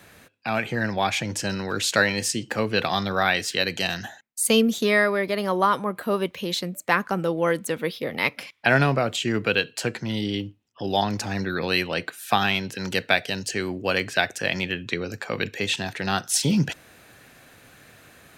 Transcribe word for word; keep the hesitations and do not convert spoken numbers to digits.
Out here in Washington, we're starting to see COVID on the rise yet again. Same here. We're getting a lot more COVID patients back on the wards over here, Nick. I don't know about you, but it took me a long time to really like find and get back into what exactly I needed to do with a COVID patient after not seeing patients.